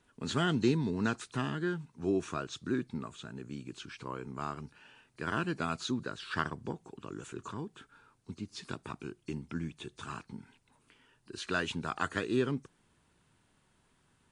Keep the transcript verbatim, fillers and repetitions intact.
Und zwar an dem Monatstage, wo, falls Blüten auf seine Wiege zu streuen waren, gerade dazu das Scharbock oder Löffelkraut und die Zitterpappel in Blüte traten. Desgleichen der Ackerehren